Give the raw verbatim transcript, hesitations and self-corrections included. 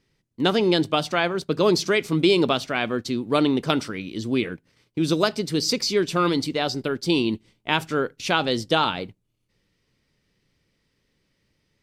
Nothing against bus drivers, but going straight from being a bus driver to running the country is weird. He was elected to a six-year term in two thousand thirteen after Chavez died.